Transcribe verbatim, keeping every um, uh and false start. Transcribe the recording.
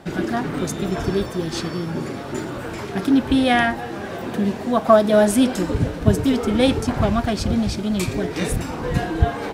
Mpaka positivity rate ya ishirini. Lakini pia tulikuwa kwa wajawazito positivity rate kwa mwaka ishirini ishirini ilikuwa tisa.